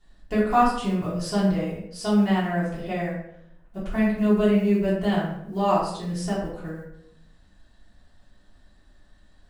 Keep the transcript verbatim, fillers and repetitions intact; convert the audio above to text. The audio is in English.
Their costume of a Sunday, some manner of the hair, a prank nobody knew but them, lost in the sepulchre.